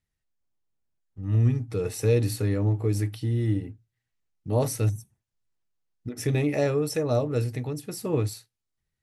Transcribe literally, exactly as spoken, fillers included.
Muita, sério, isso aí é uma coisa que. Nossa, não sei nem. É, eu sei lá, o Brasil tem quantas pessoas?